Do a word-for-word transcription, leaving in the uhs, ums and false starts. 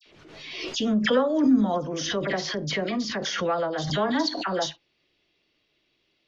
Inclou un mòdul sobre assetjament sexual a les dones a les